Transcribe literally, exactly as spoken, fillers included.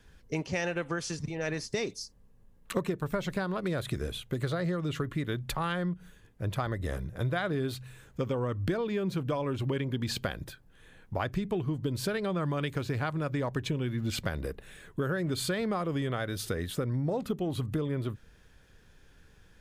in Canada versus the United States. Okay, Professor Cam, let me ask you this, because I hear this repeated time and time again, and that is that there are billions of dollars waiting to be spent by people who've been sitting on their money because they haven't had the opportunity to spend it. We're hearing the same out of the United States, that multiples of billions of